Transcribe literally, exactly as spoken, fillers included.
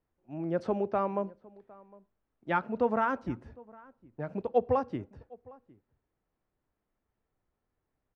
něco mu tam, nějak mu to vrátit, nějak mu to oplatit.